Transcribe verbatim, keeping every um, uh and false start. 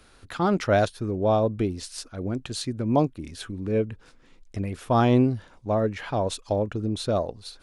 In contrast to the wild beasts, I went to see the monkeys who lived in a fine, large house all to themselves.